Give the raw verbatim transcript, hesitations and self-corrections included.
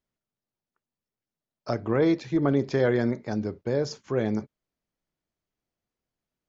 A great humanitarian and the best friend